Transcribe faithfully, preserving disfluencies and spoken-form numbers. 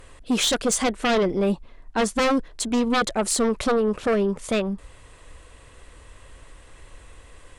He shook his head violently, as though to be rid of some clinging, cloying thing.